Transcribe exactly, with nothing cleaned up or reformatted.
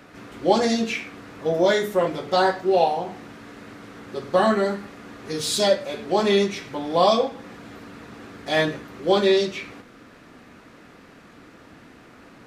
one inch away from the back wall. The burner is set at one inch below and one inch